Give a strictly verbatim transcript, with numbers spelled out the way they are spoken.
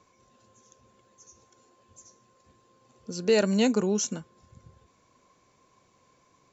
сбер мне грустно